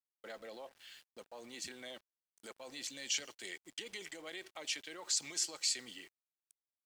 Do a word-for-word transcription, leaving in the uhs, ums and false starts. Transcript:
приобрело дополнительные, дополнительные черты. Гегель говорит о четырех смыслах семьи.